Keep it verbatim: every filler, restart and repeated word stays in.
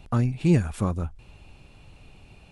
"I hear, father."